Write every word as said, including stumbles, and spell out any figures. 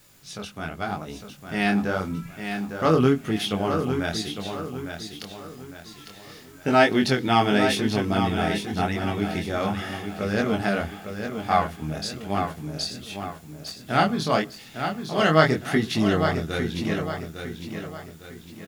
Susquehanna Valley. And um, and uh, Brother Luke preached a wonderful message. Tonight we took nominations on Monday night, not even a week ago. Brother Edwin had a powerful message, wonderful message. And I was like, I wonder if I could preach either one of those.